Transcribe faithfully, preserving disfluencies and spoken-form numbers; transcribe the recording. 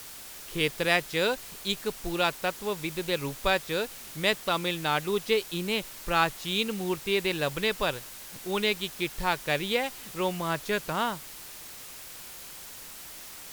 खेतरै च इक पुरातत्वविद दे रूपै च, में तमिलनाडु च इ'नें प्राचीन मूर्तियें दे लब्भने पर उ'नें गी कट्ठा करियै रोमांचत आं।